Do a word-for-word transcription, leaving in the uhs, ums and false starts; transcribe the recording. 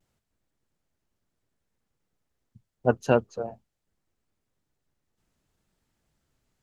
अच्छा अच्छा।